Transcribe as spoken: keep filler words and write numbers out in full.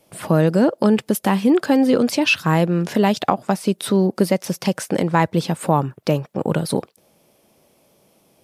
Folge und bis dahin können Sie uns ja schreiben, vielleicht auch, was Sie zu Gesetzestexten in weiblicher Form denken oder so.